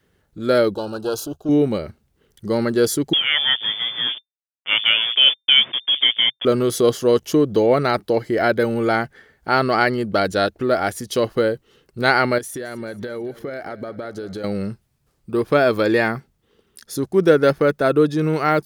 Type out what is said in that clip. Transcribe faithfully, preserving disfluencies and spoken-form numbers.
Le gɔmedzesukuwo me, gɔmedzesuku le nusɔsrɔ̃ tso dɔwɔna tɔxɛ aɖe ŋu la, anɔ anyi gbadza kple asitsɔƒe na ame sia ame ɖe woƒe agbagba dzedze ŋu. Ɖoƒe evelia, sukudede ƒe taɖodzinu